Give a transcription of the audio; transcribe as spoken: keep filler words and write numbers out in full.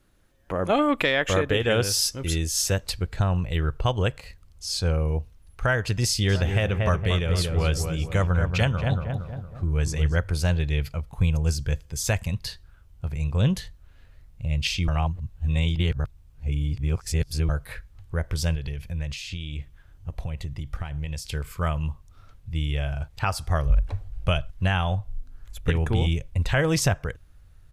Bar- oh, okay. Actually, Barbados is set to become a republic. So prior to this year, the head of Barbados was the Governor General, who was a representative of Queen Elizabeth the Second of England, and she was the representative, and then she appointed the prime minister from the uh, House of Parliament. But now they will cool. be entirely separate.